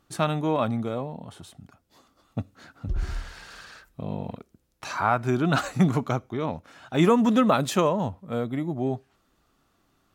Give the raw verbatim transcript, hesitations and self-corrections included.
사는 거 아닌가요? 하셨습니다. 어, 다들은 아닌 것 같고요. 아, 이런 분들 많죠. 예, 그리고 뭐